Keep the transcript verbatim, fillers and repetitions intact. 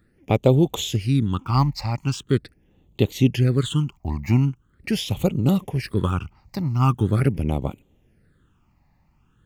پتاہُک صحیح مقام ژھارنس پیٹھ ٹیکسی ڈرائیور سُند الجھن چُھ سفر ناخوشگوار تہٕ ناگوار بناوان ۔